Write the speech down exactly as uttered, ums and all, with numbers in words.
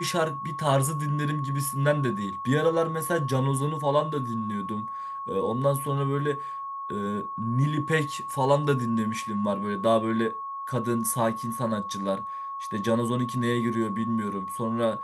bir şarkı bir tarzı dinlerim gibisinden de değil. Bir aralar mesela Can Ozan'ı falan da dinliyordum. Ee, ondan sonra böyle e, Nilipek falan da dinlemişliğim var. Böyle daha böyle kadın sakin sanatçılar. İşte Can Ozan iki neye giriyor bilmiyorum. Sonra